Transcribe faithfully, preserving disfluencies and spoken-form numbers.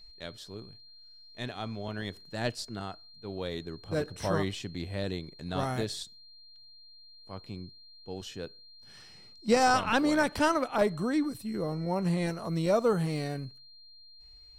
Absolutely. And I'm wondering if that's not the way the Republican that Party Trump, should be heading, and not right. this fucking bullshit. Yeah, Trump I mean, way. I kind of I agree with you on one hand. On the other hand,